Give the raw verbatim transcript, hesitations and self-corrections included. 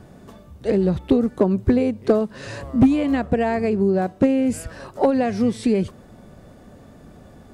los tours completos, Viena, Praga y Budapest, o la Rusia histórica.